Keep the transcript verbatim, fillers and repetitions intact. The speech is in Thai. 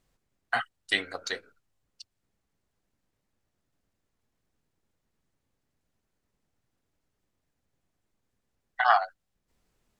อ่ะจริงครับจริงอ่า